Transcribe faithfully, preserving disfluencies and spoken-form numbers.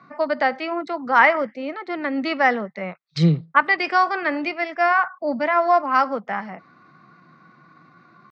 आपको बताती हूँ जो गाय होती है ना, जो नंदी बैल होते हैं, जी। आपने देखा होगा नंदी बैल का उभरा हुआ भाग होता है।